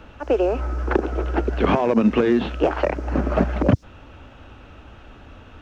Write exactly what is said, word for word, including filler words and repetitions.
Copy, dear. To Holloman, please. Yes, sir.